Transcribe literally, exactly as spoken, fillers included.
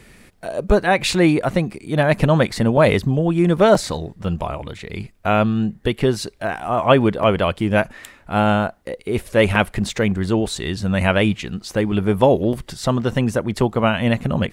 Uh, but actually, I think, you know, economics in a way is more universal than biology, um, because uh, I would I would argue that uh, if they have constrained resources and they have agents, they will have evolved some of the things that we talk about in economics.